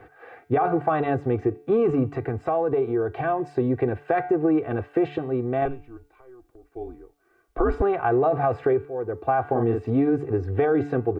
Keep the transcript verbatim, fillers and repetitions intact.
Yahoo Finance makes it easy to consolidate your accounts so you can effectively and efficiently manage your entire portfolio. Personally, I love how straightforward their platform is to use. It is very simple to